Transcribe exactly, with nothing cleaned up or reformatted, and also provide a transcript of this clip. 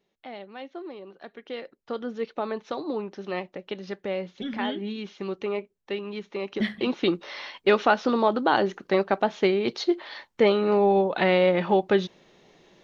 É, mais ou menos. É porque todos os equipamentos são muitos, né? Tem aquele G P S Uhum. caríssimo, tem, a- tem isso, tem aquilo. Enfim, eu faço no modo básico. Tenho capacete, tenho é, roupa